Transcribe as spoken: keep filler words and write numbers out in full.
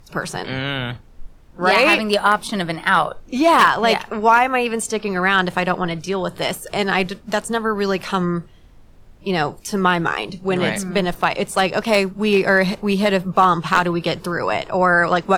person. Mm. Right? Yeah, having the option of an out. Yeah, like, yeah. why am I even sticking around if I don't want to deal with this? And I d- that's never really come, you know, to my mind when right. it's been a fight. It's like, okay, we are we hit a bump. How do we get through it? Or like, what